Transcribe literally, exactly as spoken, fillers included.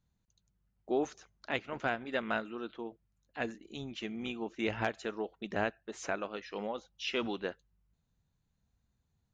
گفت: اکنون فهمیدم منظور تو از اینکه می گفتی هرچه رخ می دهد به صلاح شماست چه بوده.